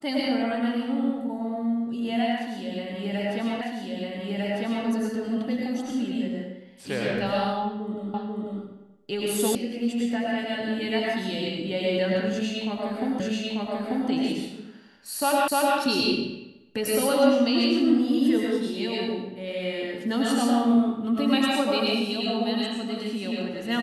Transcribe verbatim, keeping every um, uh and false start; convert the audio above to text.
Tenho problema nenhum com hierarquia. Hierarquia é uma hierarquia. Hierarquia é uma coisa que eu tenho muito bem construída. Certo. Então, eu sou que tem que respeitar a hierarquia. E aí, dentro de qualquer contexto. Qualquer contexto. Só, só que pessoas do mesmo nível que eu, é, não estão, não tem mais poder que eu, ou menos poder que eu, por exemplo,